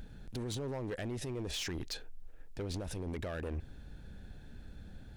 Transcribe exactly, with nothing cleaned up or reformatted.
There was no longer anything in the street. There was nothing in the garden.